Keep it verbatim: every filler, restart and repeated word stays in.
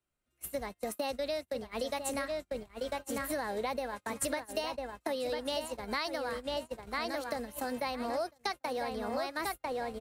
クスが女性グループにありがちな、実は裏ではバチバチでというイメージがないのは、この人の存在も大きかったように思えます。